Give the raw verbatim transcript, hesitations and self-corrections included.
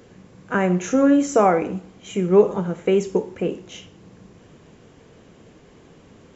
I am truly sorry, she wrote on her Facebook page.